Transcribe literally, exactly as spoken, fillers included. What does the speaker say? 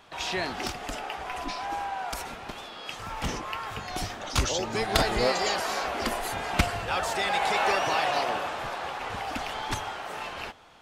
Oh, big right hand, yes. Outstanding kick there by Holloway.